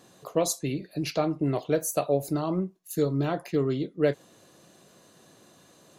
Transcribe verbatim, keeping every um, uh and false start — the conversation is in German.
Crosby entstanden noch letzte Aufnahmen für Mercury Records.